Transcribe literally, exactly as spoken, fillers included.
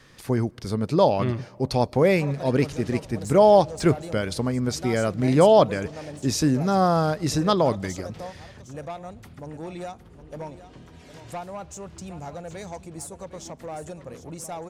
få ihop det som ett lag mm. och ta poäng av riktigt, riktigt bra trupper som har investerat miljarder i sina, i sina lagbyggen. Lebanon, Mongolia এবং Vanuatu team ভাগ নেবে hockey বিশ্বকাপের সফল আয়োজন করে ওড়িশা